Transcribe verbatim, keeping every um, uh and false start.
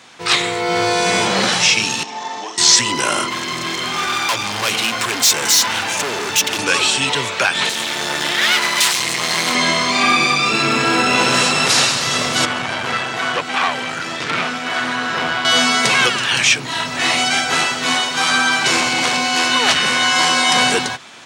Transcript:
She was Xena, a mighty princess forged in the heat of battle. The power, the passion,